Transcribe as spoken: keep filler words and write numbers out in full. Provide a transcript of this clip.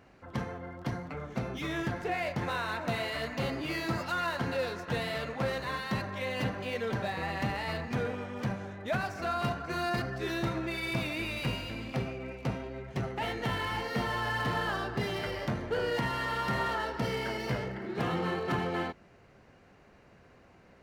You take my hand and you understand when I get in a bad mood. You're so good to me, and I love it, love it, la la la la.